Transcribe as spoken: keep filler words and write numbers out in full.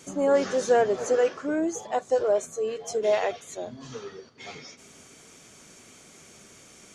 The ship was nearly deserted, so they cruised effortlessly to their exit.